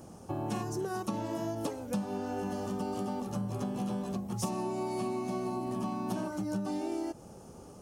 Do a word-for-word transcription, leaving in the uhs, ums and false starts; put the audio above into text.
as my breath arrives, singing of your